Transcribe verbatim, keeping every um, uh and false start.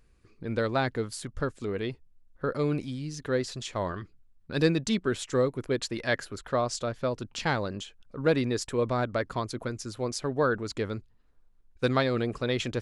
in their lack of superfluity, her own ease, grace, and charm. And in the deeper stroke with which the X was crossed, I felt a challenge, a readiness to abide by consequences once her word was given. Then my own inclination to